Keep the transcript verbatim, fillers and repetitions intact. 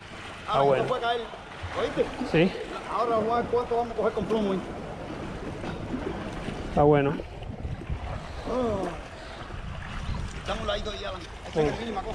Ah, ah bueno. Fue a caer. ¿Oíste? Sí. Ahora vamos a ver cuánto vamos a coger con plomo. Está bueno. Oh. Estamos ladito de allá. Esta es la mínima cosa.